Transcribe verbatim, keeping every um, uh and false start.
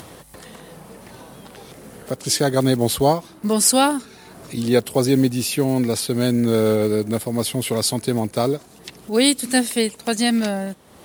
Patricia Garnet, bonsoir. Bonsoir. Il y a troisième édition de la semaine d'information sur la santé mentale. Oui, tout à fait. Troisième, euh,